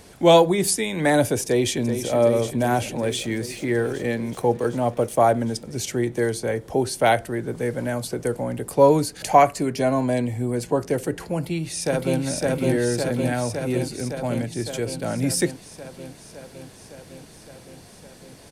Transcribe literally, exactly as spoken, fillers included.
Well, we've seen manifestations of national issues here in Cobourg, not but five minutes up the street. There's a post factory that they've announced that they're going to close. Talked to a gentleman who has worked there for twenty-seven years, and now his employment is just done. He's six.